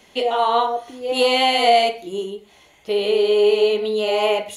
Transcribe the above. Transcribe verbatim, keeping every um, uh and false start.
Opieки Ty mnie